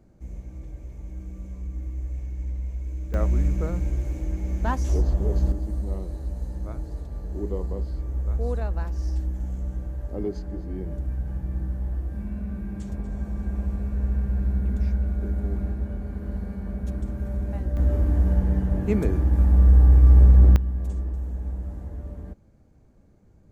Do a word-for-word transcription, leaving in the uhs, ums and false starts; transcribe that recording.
Darüber. Was? Das erste Signal. Was? Oder was? was? Oder was? Alles gesehen. Im Spiegel wohnen. Himmel.